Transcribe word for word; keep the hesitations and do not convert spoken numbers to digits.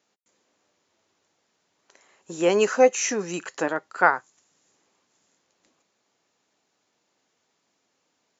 я не хочу виктора ка